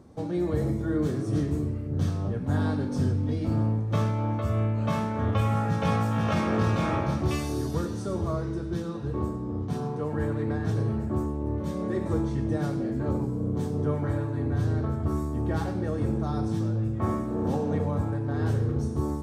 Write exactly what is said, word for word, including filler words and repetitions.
Only way through is you, you matter to me. You work so hard to build it, don't really matter. They put you down, you know, don't really matter. You got a million thoughts, but only one that matters.